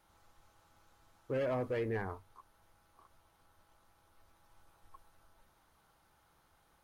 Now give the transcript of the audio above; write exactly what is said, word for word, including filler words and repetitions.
Where are they now?